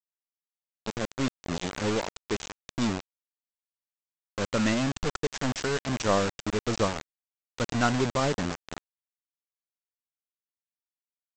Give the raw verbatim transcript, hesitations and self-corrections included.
But the man took the trencher and jar to the bazaar, but none would buy them.